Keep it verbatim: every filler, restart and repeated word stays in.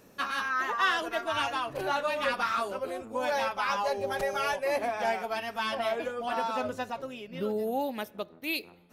Ah, udah gua nggak mau. Gua nggak mau. Temenin gue. Maaf jangan kemana-mana. Jangan kemana-mana. Mau ada pesan-pesan satu ini. Duh, Mas Bekti.